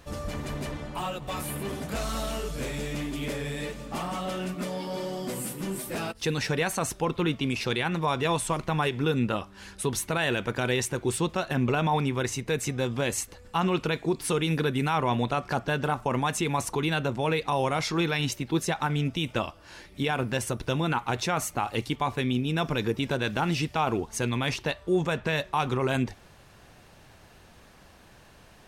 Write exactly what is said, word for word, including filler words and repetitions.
Cenușăreasa sportului timișorean va avea o soartă mai blândă. Sub straiele pe care este cusută emblema Universității de Vest. Anul trecut, Sorin Grădinaru a mutat catedra formației masculine de volei a orașului la instituția amintită. Iar de săptămâna aceasta, echipa feminină pregătită de Dan Jitaru se numește U V T Agroland.